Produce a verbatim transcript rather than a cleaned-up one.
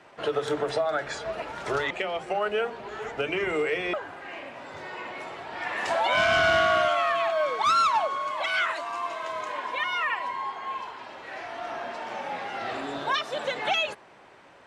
To the Supersonics. Three. California, the new A.